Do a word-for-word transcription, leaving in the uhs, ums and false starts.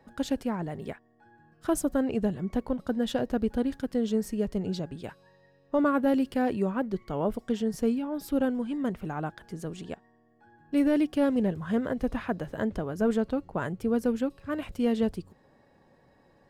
المناقشة علانية، خاصة إذا لم تكن قد نشأت بطريقة جنسية إيجابية. ومع ذلك يعد التوافق الجنسي عنصراً مهماً في العلاقة الزوجية. لذلك من المهم أن تتحدث أنت وزوجتك وأنت وزوجك عن احتياجاتكم